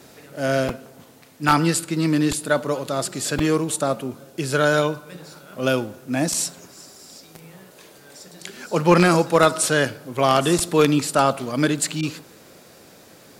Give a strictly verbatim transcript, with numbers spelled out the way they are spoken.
náměstkyni ministra pro otázky seniorů státu Izrael Leu Ness, odborného poradce vlády Spojených států amerických